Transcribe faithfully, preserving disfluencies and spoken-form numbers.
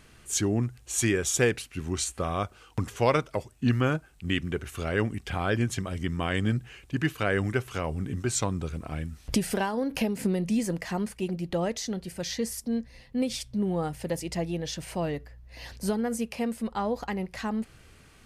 sehr selbstbewusst dar und fordert auch immer neben der Befreiung Italiens im Allgemeinen die Befreiung der Frauen im Besonderen ein. Die Frauen kämpfen in diesem Kampf gegen die Deutschen und die Faschisten nicht nur für das italienische Volk, sondern sie kämpfen auch einen Kampf